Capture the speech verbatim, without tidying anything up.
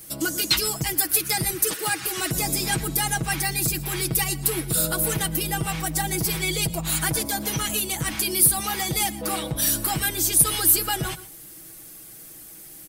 Makichu enzo chitalenji kwatu machazi ya kutara pajani shikuli chaitu afuna pila mapajani shililiko atitotuma ine atini somoleleko koma nishisomo sibano